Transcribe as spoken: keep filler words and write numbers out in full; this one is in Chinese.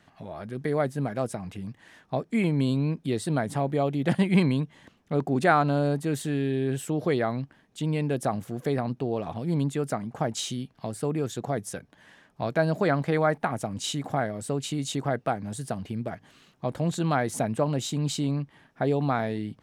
哇，就被外资买到涨停。好，裕民也是买超标的，但是裕民呃股价呢就是输慧洋今年的涨幅非常多了，裕民只有涨一块七，好收六十块整。好，但是慧洋 K Y 大涨七块哦，收七十七块半呢，是涨停板。好，同时买散装的星星，还有买